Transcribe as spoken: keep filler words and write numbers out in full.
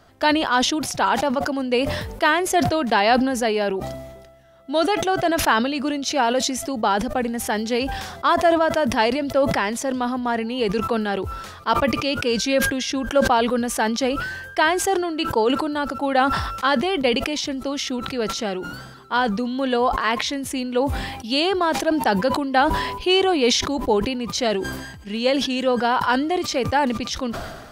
కానీ ఆ shoot start అవ్వకముందే క్యాన్సర్తో డయాగ్నోజ్ అయ్యారు. మొదట్లో తన ఫ్యామిలీ గురించి ఆలోచిస్తూ బాధపడిన సంజయ్ ఆ తర్వాత ధైర్యంతో క్యాన్సర్ మహమ్మారిని ఎదుర్కొన్నారు. అప్పటికే కేజీఎఫ్ టూ షూట్లో పాల్గొన్న సంజయ్ క్యాన్సర్ నుండి కోలుకున్నాక కూడా అదే డెడికేషన్తో షూట్కి వచ్చారు. ఆ దుమ్ములో యాక్షన్ సీన్లో ఏ మాత్రం తగ్గకుండా హీరో యష్కు పోటీనిచ్చారు. రియల్ హీరోగా అందరి చేత అనిపించుకుంటారు.